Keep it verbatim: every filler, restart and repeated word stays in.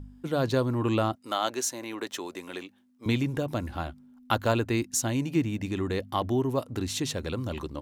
രാജാവിനോടുള്ള നാഗസേനയുടെ ചോദ്യങ്ങളിൽ മിലിന്ദ പൻഹ അക്കാലത്തെ സൈനിക രീതികളുടെ അപൂർവ ദൃശ്യശകലം നൽകുന്നു.